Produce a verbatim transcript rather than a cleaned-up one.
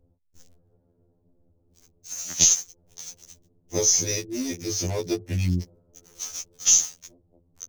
Последние из рода Плим.